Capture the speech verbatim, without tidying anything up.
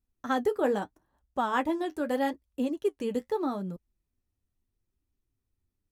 അത് കൊള്ളാം! പാഠങ്ങൾ തുടരാൻ എനിക്ക് തിടുക്കമാവുന്നു.